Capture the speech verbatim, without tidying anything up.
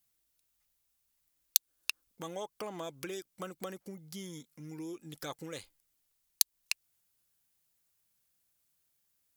Kpangokla ma blek kpan-kpan ikung gi ngulo nikakung le.